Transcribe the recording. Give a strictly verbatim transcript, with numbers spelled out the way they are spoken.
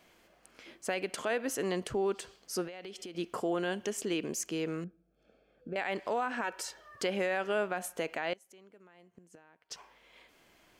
Sei getreu bis in den Tod, so werde ich dir die Krone des Lebens geben. Wer ein Ohr hat, der höre, was der Geist den Gemeinden sagt.